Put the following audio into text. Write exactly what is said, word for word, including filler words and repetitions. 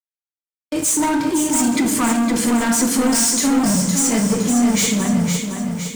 It's not easy to find a philosopher's stone, said the Englishman.